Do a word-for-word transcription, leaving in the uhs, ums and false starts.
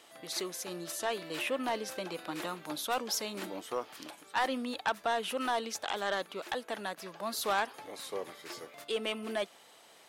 Monsieur Hussein Issa, il est journaliste indépendant. Bonsoir Hussein. Bonsoir. Arimi Abba, journaliste à la radio alternative. Bonsoir. Bonsoir, Monsieur. Et Memouna